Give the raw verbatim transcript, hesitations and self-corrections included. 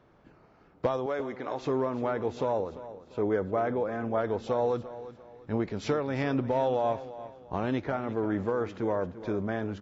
By the way, we can also run Waggle Solid. So we have Waggle and Waggle Solid, and we can certainly hand the ball off on any kind of a reverse to our to the man who's